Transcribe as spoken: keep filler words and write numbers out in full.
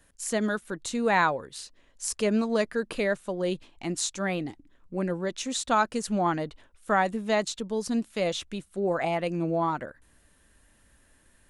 Simmer for two hours. Skim the liquor carefully and strain it. When a richer stock is wanted, fry the vegetables and fish before adding the water.